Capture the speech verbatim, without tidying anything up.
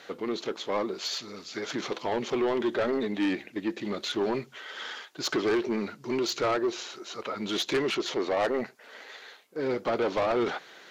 der Bundestagswahl ist sehr viel Vertrauen verloren gegangen in die Legitimation des gewählten Bundestages. Es hat ein systemisches Versagen bei der Wahl